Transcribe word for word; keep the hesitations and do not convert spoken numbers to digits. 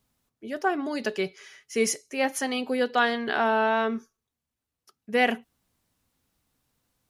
jotain muitakin. Siis, tiedätkö, niin kuin jotain ää, verkkoja.